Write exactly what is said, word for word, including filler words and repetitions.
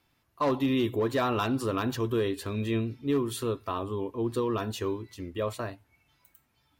奥地利国家男子篮球队曾经六次打入欧洲篮球锦标赛。